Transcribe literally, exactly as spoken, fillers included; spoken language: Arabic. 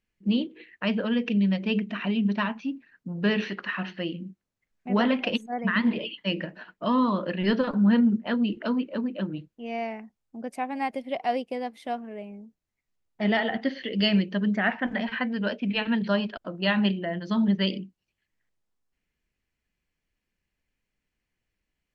اتنين، عايزه اقول لك ان نتائج التحاليل بتاعتي بيرفكت حرفيا، ايه ده، ولا كأن بتهزري؟ عندي اي حاجه. اه الرياضه مهم قوي قوي قوي قوي. ياه، ما كنتش عارفه انها هتفرق قوي كده في شهر يعني. آه، لا لا تفرق جامد. طب انت عارفه ان اي حد دلوقتي بيعمل دايت او بيعمل نظام غذائي